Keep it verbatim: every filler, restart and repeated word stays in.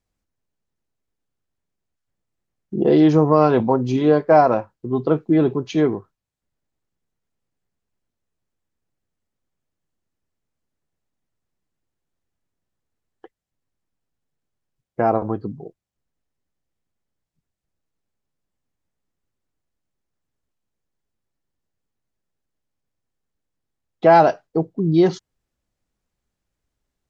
E aí, Giovanni, bom dia, cara. Tudo tranquilo e contigo? Cara, muito bom. Cara, eu conheço